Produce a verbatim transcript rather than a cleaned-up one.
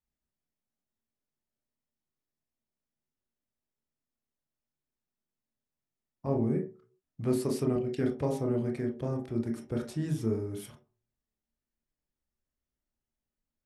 Ah ouais, ben ça, ça ne requiert pas, ça ne requiert pas un peu d'expertise euh, sur...